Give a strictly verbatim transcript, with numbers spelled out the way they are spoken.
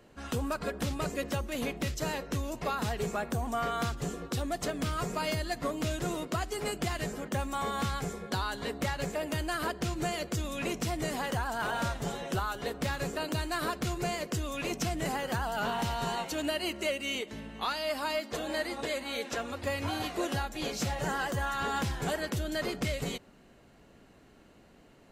ठुमक ठुमक जब हिट जाए तू पहाड़ी बाटोमा, छम छमा पायल घुंघरू बजन त्यार फुटमा, लाल प्यार कंगन हाथ में चूड़ी छनहरा, लाल प्यार कंगन हाथ में चूड़ी छनहरा। चुनरी तेरी आए हाय चुनरी तेरी चमकनी गुलाबी शरारा, अरे चुनरी तेरी